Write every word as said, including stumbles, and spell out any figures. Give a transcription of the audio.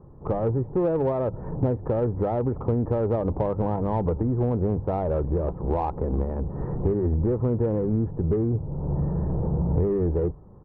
cars. We still have a lot of nice cars, drivers, clean cars out in the parking lot and all, but these ones inside are just rocking, man. It is different than it used to be. It is a